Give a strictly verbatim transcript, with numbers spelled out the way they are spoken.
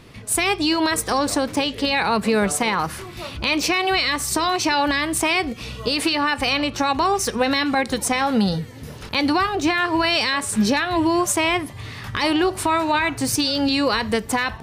said you must also take care of yourself. And Shan Yue asked Song Xiaonan said, if you have any troubles, remember to tell me. And Wang Jiahui asked Jiang Wu said, I look forward to seeing you at the top